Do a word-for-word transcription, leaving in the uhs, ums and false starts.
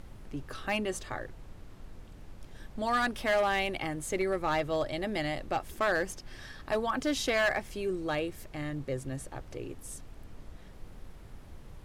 the kindest heart. More on Caroline and City Revival in a minute, but first, I want to share a few life and business updates.